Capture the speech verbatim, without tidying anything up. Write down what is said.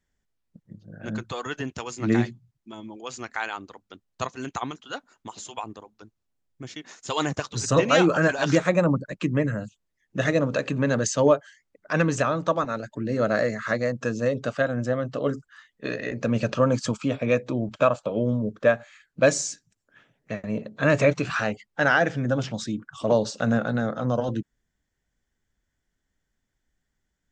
انك انت اوريدي انت وزنك عالي. ليه؟ ما ما وزنك عالي عند ربنا، تعرف اللي انت عملته ده محسوب عند ربنا. ماشي، سواء هتاخده في بالظبط، الدنيا ايوه، او في انا دي الاخره. حاجه انا متاكد منها. دي حاجه انا متاكد منها، بس هو انا مش زعلان طبعا على كليه ولا اي حاجه. انت زي انت فعلا زي ما انت قلت، اه، انت ميكاترونكس وفي حاجات وبتعرف تعوم وبتاع. بس يعني انا تعبت في حاجه، انا عارف ان ده مش نصيبي، خلاص انا انا انا راضي